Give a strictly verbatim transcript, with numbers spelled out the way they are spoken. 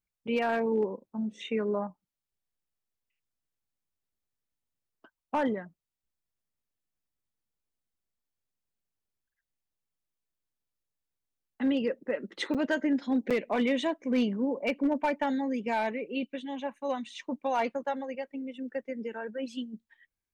Criar o- a mochila. Olha, amiga, pe- desculpa estar-te a interromper. Olha, eu já te ligo. É que o meu pai está-me a ligar e depois nós já falamos. Desculpa lá, é que ele está-me a ligar, tenho mesmo que atender. Olha, beijinho.